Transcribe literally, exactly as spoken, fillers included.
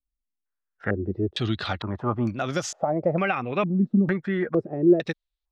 Werden wir die Zurückhaltung jetzt überwinden. Aber wir fangen gleich mal an, oder? Willst du noch irgendwie was einleiten